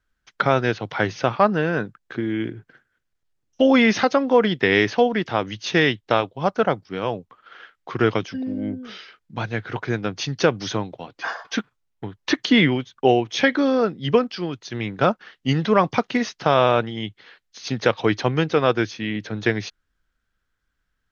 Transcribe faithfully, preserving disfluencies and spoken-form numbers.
북한에서 발사하는 그 포의 사정거리 내에 서울이 다 위치해 있다고 하더라고요. 그래가지고 음, 만약 그렇게 된다면 진짜 무서운 것 같아요. 특, 어, 특히 요, 어, 최근 이번 주쯤인가? 인도랑 파키스탄이 진짜 거의 전면전하듯이 전쟁을